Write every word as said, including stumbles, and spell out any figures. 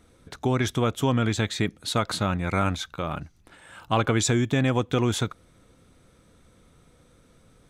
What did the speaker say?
kohdistuvat Suomen lisäksi Saksaan ja Ranskaan. Alkavissa Y T-neuvotteluissa